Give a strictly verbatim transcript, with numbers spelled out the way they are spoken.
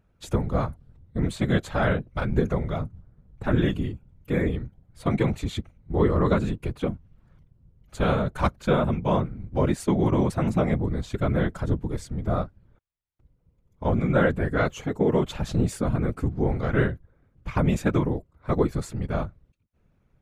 치던가 음식을 잘 만들던가 달리기, 게임, 성경 지식 뭐 여러 가지 있겠죠? 자, 각자 한번 머릿속으로 상상해보는 시간을 가져보겠습니다. 어느 날 내가 최고로 자신 있어 하는 그 무언가를 밤이 새도록 하고 있었습니다.